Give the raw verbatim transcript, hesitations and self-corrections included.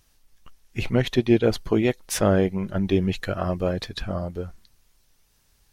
Ich möchte dir das Projekt zeigen, an dem ich gearbeitet habe.